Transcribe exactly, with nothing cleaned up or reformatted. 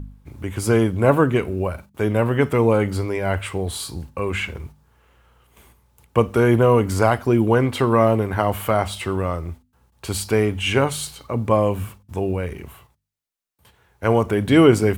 because they never get wet. They never get their legs in the actual ocean. But they know exactly when to run and how fast to run to stay just above the wave. And what they do is they